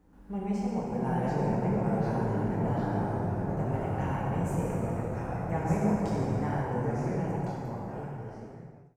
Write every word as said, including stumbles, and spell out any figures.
มันไม่ใช่หมดเวลาแล้วไม่หมดเวลาแต่มันยังได้ไม่เสร็จยังไม่หมดคิวหน้าเลย